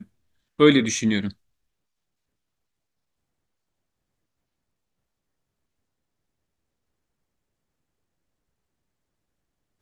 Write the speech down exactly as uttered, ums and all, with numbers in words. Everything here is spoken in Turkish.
Böyle düşünüyorum.